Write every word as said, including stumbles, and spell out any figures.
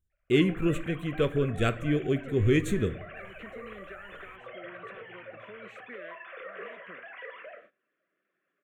এই প্রশ্নে কি তখন জাতীয় ঐক্য হয়েছিল?